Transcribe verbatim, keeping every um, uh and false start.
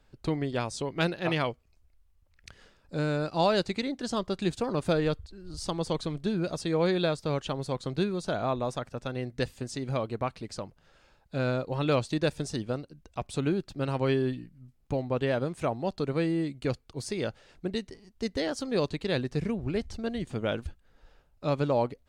Tomiyasu. Men anyhow. Ja. Uh, ja, jag tycker det är intressant att lyfta honom, för jag, samma sak som du, alltså jag har ju läst och hört samma sak som du och så här. Alla har sagt att han är en defensiv högerback liksom. Uh, och han löste ju defensiven, absolut, men han var ju bombade även framåt och det var ju gött att se. Men det, det är det som jag tycker är lite roligt med nyförvärv överlag,